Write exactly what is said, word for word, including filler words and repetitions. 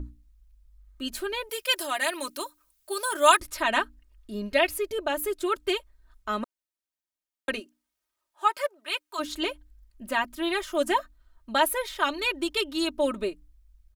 পিছনের দিকে ধরার মতো কোনও রড ছাড়া ইন্টার সিটি বাসে চড়তে আমার ঘৃণা করে। হঠাৎ ব্রেক কষলে যাত্রীরা সোজা বাসের সামনের দিকে গিয়ে পড়বে।